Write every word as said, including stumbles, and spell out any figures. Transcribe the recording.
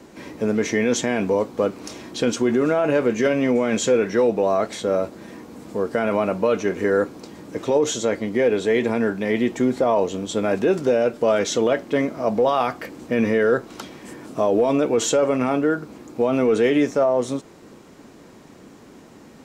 in the machinist's handbook, but since we do not have a genuine set of Joe blocks, uh, we're kind of on a budget here. The closest I can get is eight hundred eighty-two thousandths, and I did that by selecting a block in here, uh, one that was seven hundred, one that was eighty thousandths,